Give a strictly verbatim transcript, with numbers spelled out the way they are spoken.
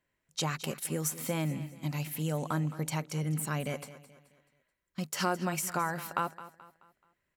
Jacket feels thin, and I feel unprotected inside it. I tug my scarf up.